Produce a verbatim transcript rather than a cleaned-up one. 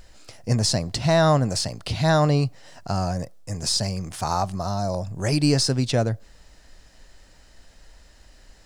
in the same town, in the same county, uh, in the same five-mile radius of each other.